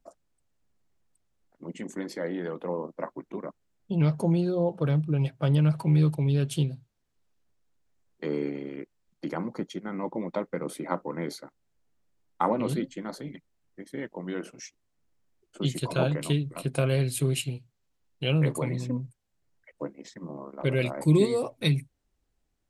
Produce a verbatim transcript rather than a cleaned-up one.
Mucha influencia ahí de otro, otras culturas. ¿Y no has comido, por ejemplo, en España no has comido comida china? Eh, digamos que China no como tal, pero sí japonesa. Ah, bueno, sí, ¿Sí? China sí. Sí, sí, he comido el sushi. ¿Y Sushi qué como tal, que no, qué, claro. qué tal es el sushi? Yo no lo he Es comido buenísimo, nunca. es buenísimo, la Pero el verdad es que crudo, el,